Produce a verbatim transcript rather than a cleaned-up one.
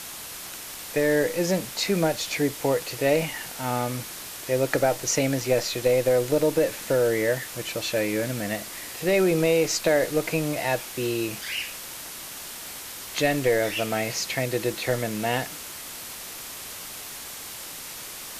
There isn't too much to report today. Um, they look about the same as yesterday. They're a little bit furrier, which I'll show you in a minute. Today we may start looking at the gender of the mice, trying to determine that.